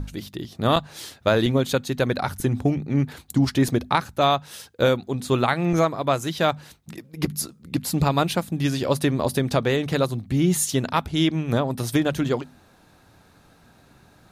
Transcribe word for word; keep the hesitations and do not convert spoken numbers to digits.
wichtig, ne? Weil Ingolstadt steht da mit achtzehn Punkten, du stehst mit acht da ähm, und so langsam aber sicher gibt's gibt's ein paar Mannschaften, die sich aus dem aus dem Tabellenkeller so ein bisschen abheben, ne? Und das will natürlich auch